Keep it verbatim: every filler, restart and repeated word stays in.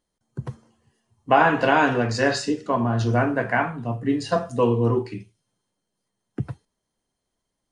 Va entrar en l'exèrcit com a ajudant de camp del príncep Dolgoruki.